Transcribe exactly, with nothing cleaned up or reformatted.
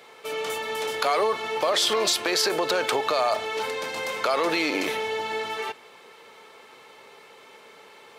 কারোর পার্সোনাল স্পেসে বোধহয় ঢোকা কারোরই